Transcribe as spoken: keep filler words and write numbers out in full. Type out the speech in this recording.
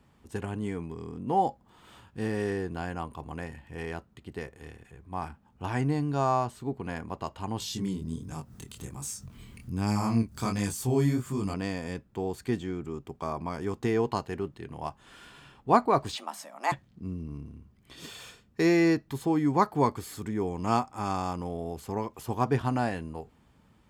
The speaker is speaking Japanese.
ゼラニウムの、えー、苗なんかもね、えー、やってきて、えー、まあ来年がすごくねまた楽しみになってきてます。なんかねそういう風なねえっとスケジュールとか、まあ、予定を立てるっていうのはワクワクしますよね。うんえー、っとそういうワクワクするようなあの曽我部花園の